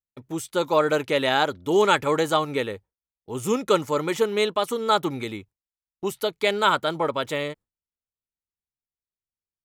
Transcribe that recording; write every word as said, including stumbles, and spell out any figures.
पुस्तक ऑर्डर केल्यार दोन आठवडे जावन गेले, अजून कन्फर्मेशन मेल पासून ना तुमगेली. पुस्तक केन्ना हातांत पडपाचें?